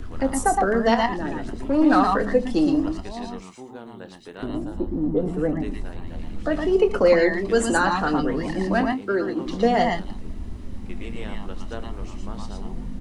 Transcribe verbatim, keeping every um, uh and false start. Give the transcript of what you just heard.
At supper that night, the queen offered the king food and drink, but he declared he was not hungry and went early to bed.